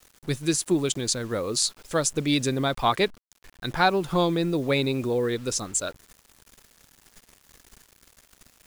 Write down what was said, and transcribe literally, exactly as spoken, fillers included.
With this foolishness I rose, thrust the beads into my pocket, and paddled home in the waning glory of the sunset.